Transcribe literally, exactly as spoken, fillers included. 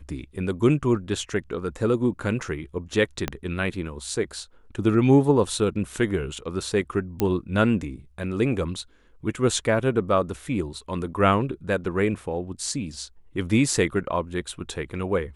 Shakti in the Guntur district of the Telugu country objected in nineteen oh six to the removal of certain figures of the sacred bull Nandi and lingams which were scattered about the fields on the ground that the rainfall would cease if these sacred objects were taken away.